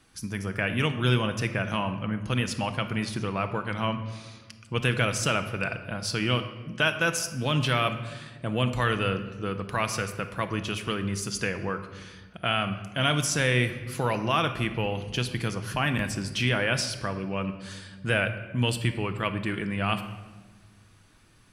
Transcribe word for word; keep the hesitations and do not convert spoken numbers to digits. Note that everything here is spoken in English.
and things like that. You don't really want to take that home. I mean, plenty of small companies do their lab work at home, but they've got a setup for that. Uh, so you don't, that that's one job and one part of the, the, the process that probably just really needs to stay at work. Um, and I would say for a lot of people, just because of finances, G I S is probably one that most people would probably do in the office.